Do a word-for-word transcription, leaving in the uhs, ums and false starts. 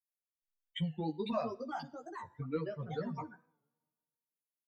Çok oldu da. Çok oldu da. Hatırlıyorum. Hatırlıyorum.